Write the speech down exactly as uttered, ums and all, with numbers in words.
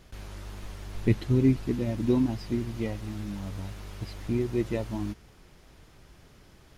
به طوری که در دو مسیر جریان یابد: از پیر به جوان